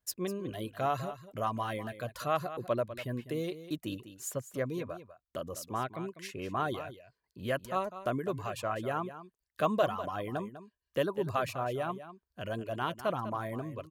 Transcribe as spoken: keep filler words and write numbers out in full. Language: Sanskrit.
अस्मिन् नैकाः रामायणकथाः उपलभ्यन्ते इति सत्यमेव तदस्माकं क्षेमाय यथा तमिळुभाषायां कम्बरामायणं तेलुगुभाषायां रङ्गनाथरामायणं वर्तते।